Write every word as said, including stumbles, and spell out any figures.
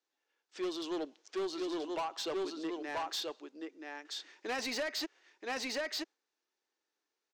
Fills his little fills his little box up with knickknacks. Box up with knickknacks. And as he's exiting, and as he's exiting,